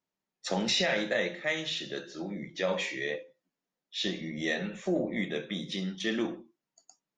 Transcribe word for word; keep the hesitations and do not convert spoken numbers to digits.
从下一代开始的族语教学是语言复育的必经之路。